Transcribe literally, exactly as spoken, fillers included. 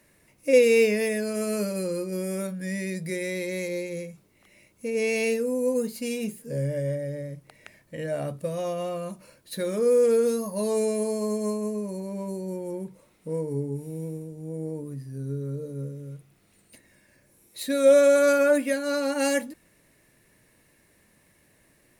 e o muguet, et aussi fait la passereau rose. Ce jardin